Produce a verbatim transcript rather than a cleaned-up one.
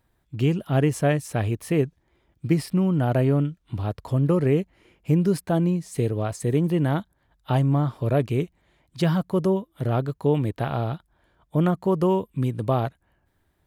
ᱜᱮᱞᱟᱨᱮᱥᱟᱭ ᱥᱟᱹᱦᱤᱛ ᱥᱮᱫ ᱵᱤᱥᱱᱩ ᱱᱟᱨᱟᱭᱚᱱ ᱵᱷᱟᱛᱠᱷᱚᱱᱰᱚ ᱨᱮ ᱦᱤᱱᱫᱩᱥᱛᱷᱟᱱᱤ ᱥᱮᱨᱣᱟ ᱥᱮᱨᱮᱧ ᱨᱮᱱᱟᱜ ᱟᱭᱢᱟ ᱦᱚᱨᱟᱜᱮ, ᱡᱟᱦᱟᱸ ᱠᱚᱫᱚ ᱨᱟᱜ ᱠᱚ ᱢᱮᱛᱟᱜᱼᱟ, ᱚᱱᱟᱠᱚ ᱫᱚ ᱢᱤᱫ ᱵᱟᱨ